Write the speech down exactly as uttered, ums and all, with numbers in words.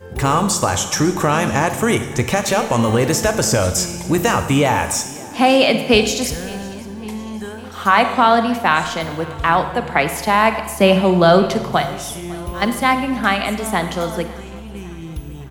com slash true crime ad free to catch up on the latest episodes without the ads. Hey, it's Paige. Just high quality fashion without the price tag. Say hello to Quince. I'm snagging high end essentials like